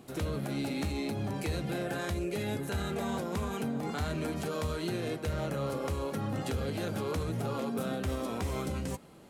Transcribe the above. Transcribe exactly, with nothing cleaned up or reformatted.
تویی که به رنگ تنان هنو جای درا جای هوتا بلان